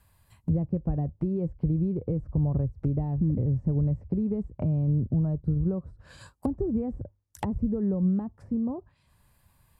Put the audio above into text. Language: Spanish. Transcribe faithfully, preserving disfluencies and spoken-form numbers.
ya que para ti escribir es como respirar, mm. eh, según escribes en uno de tus blogs. ¿Cuántos días ha sido lo máximo